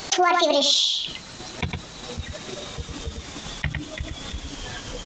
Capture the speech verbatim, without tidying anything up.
who are feverish.